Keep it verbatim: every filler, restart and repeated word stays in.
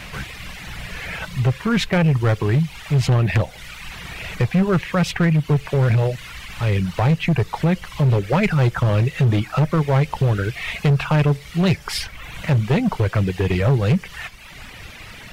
The first guided reverie is on health. If you are frustrated with poor health, I invite you to click on the white icon in the upper right corner entitled Links, and then click on the video link.